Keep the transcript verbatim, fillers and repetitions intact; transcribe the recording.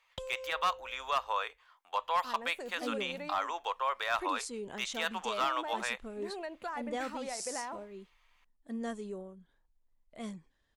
কেতিয়াবা উলিওৱা হয় বতৰ সাপেক্ষে যদি আৰু বতৰ বেয়া হয় তেতিয়াতো বজাৰ নবহে Another yawn. And